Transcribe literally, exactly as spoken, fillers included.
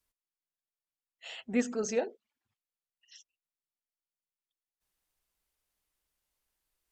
¿Discusión?